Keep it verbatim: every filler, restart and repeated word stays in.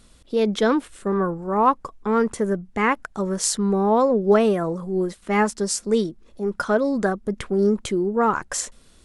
He had jumped from a rock onto the back of a small whale who was fast asleep and cuddled up between two rocks.